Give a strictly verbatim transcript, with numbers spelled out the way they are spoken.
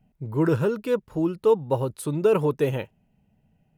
गुड़हल के फूल तो बहुत सुंदर होते हैं।